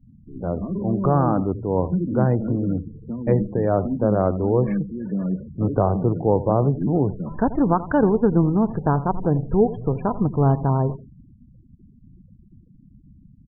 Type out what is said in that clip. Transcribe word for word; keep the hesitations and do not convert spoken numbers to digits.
Un kādu to gaismiņu es tajā starā došu, nu tā tur kopā viss būs. Katru vakaru uzvedumu noskatās aptuveni tūkstoši apmeklētāji.